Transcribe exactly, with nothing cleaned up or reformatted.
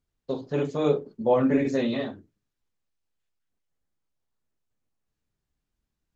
तो सिर्फ बाउंड्री से ही है।